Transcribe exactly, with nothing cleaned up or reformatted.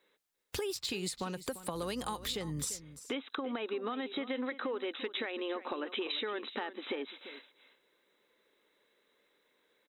Please choose one of the following options. This call may be monitored and recorded for training or quality assurance purposes.